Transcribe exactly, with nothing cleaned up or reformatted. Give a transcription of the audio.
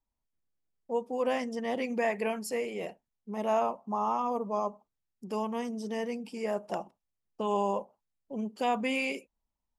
वो पूरा engineering background से ही है। मेरा माँ और बाप दोनों इंजीनियरिंग किया था, तो उनका भी